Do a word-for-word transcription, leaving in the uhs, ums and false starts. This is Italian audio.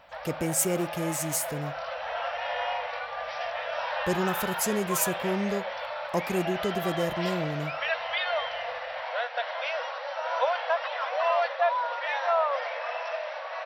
che pensieri che esistono. Per una frazione di secondo ho creduto di vederne uno.